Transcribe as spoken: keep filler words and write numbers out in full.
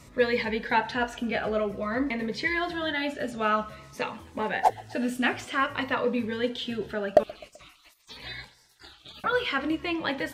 really heavy crop tops can get a little warm, and the material is really nice as well, so love it. So this next top I thought would be really cute for like, I don't really have anything like this